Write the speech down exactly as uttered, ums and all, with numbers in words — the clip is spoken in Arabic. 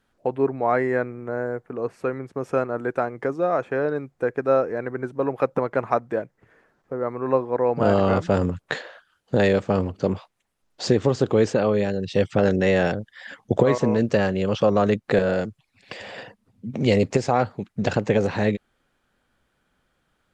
حضور معين آه، في الاساينمنتس مثلا قلت عن كذا، عشان انت كده يعني بالنسبة لهم خدت مكان حد يعني، فبيعملوا لك غرامة يعني، اه، فاهم. فاهمك. ايوه فاهمك طبعا. بس هي فرصة كويسة قوي يعني، انا شايف فعلا ان هي، وكويس ان اه انت يعني ما شاء الله عليك، آه، يعني بتسعى ودخلت كذا حاجة.